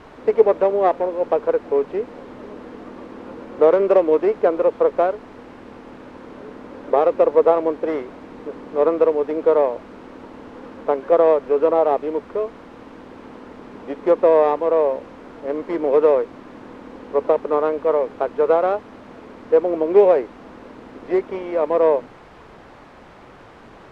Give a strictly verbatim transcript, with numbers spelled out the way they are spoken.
ଟିକେ ମଧ୍ୟ ମୁଁ ଆପଣଙ୍କ ପାଖରେ କହୁଛି नरेंद्र मोदी केंद्र सरकार भारतर प्रधानमंत्री नरेंद्र मोदी तांकर योजनार आभिमुख्य द्वितीयतः आमर एमपी महोदय प्रताप नारायणकर कार्यधारा एवं मंगू भाई जी कि आमर